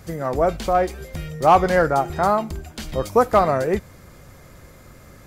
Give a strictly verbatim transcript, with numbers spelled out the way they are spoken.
our website, robinair dot com, or click on our